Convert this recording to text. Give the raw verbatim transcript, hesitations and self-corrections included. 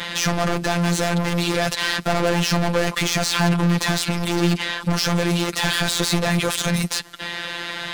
شما را در نظر نمیگیرد. بنابراین شما باید پیش از هر گونه تصمیم گیری مشاوره تخصصی دریافت کنید.